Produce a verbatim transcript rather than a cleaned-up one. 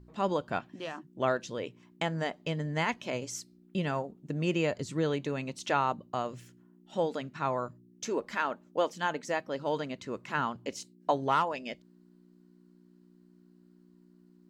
Publica, yeah. largely. And, the, and in that case, you know, the media is really doing its job of holding power to account. Well, it's not exactly holding it to account. It's allowing it.